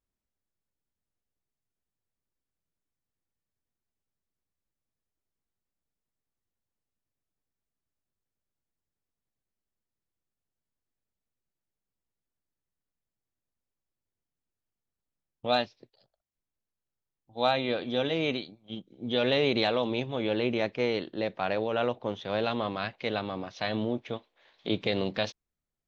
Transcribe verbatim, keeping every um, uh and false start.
Guau, es- guau, yo, yo le diri- yo le diría lo mismo, yo le diría que le pare bola a los consejos de la mamá, que la mamá sabe mucho y que nunca